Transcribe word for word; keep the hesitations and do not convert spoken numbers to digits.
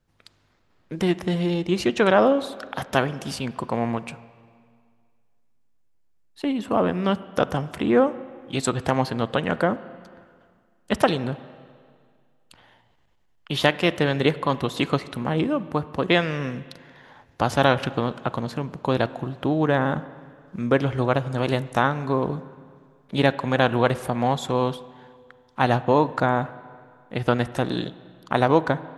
Desde dieciocho grados hasta veinticinco como mucho. Sí, suave, no está tan frío. Y eso que estamos en otoño acá. Está lindo. Y ya que te vendrías con tus hijos y tu marido, pues podrían pasar a, recono- a conocer un poco de la cultura, ver los lugares donde bailan tango, ir a comer a lugares famosos, a La Boca, es donde está el... a La Boca.